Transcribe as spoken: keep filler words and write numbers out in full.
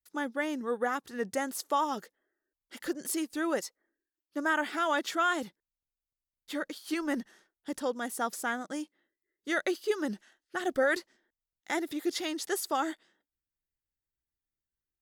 My brain were wrapped in a dense fog. I couldn't see through it, no matter how I tried. You're a human, I told myself silently. You're a human, not a bird. And if you could change this far...